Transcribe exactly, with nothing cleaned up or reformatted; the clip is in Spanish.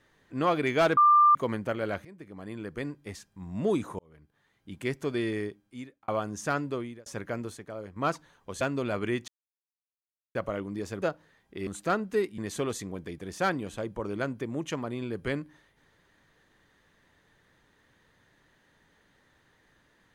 No agregar, comentarle a la gente que Marine Le Pen es muy joven y que esto de ir avanzando, ir acercándose cada vez más, o sea, dando la brecha para algún día ser eh, constante, y tiene solo cincuenta y tres años. Hay por delante mucho Marine Le Pen.